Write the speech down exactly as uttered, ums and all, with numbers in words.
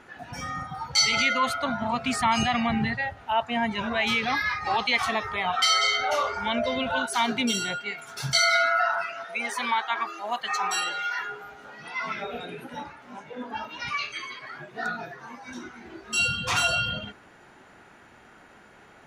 देखिए दोस्तों, बहुत ही शानदार मंदिर है, आप यहाँ जरूर आइएगा, बहुत ही अच्छा लगता है। यहाँ मन को बिल्कुल शांति मिल जाती है। विंध्यवासिनी माता का बहुत अच्छा मंदिर है।